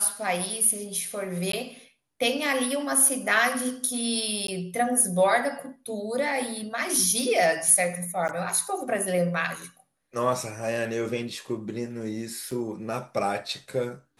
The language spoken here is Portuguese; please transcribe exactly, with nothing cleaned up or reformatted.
país, se a gente for ver, tem ali uma cidade que transborda cultura e magia, de certa forma. Eu acho o povo brasileiro mágico. Nossa, Rayane, eu venho descobrindo isso na prática